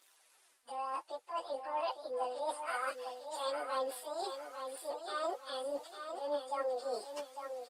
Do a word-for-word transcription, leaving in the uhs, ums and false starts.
The people included in the list are Chen Wenxi, Xin An, and Lin Zhongyi.